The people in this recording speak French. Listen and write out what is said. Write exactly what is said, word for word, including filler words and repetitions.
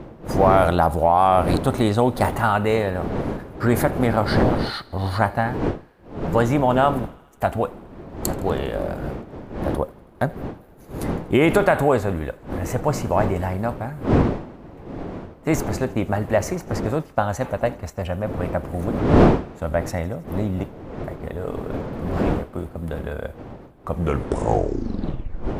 pouvoir l'avoir, et toutes les autres qui attendaient, là. J'ai fait mes recherches, j'attends. Vas-y, mon homme, c'est à toi. C'est à toi, euh, c'est à toi. Hein? Il est tout à toi, celui-là. Je ne sais pas s'il va y avoir des line-up, hein? Tu sais, c'est parce que là, tu es mal placé, c'est parce que les autres, ils pensaient peut-être que c'était jamais pour être approuvé, ce vaccin-là. Là, il l'est. Fait que là, euh, un peu comme de le, comme de le prendre.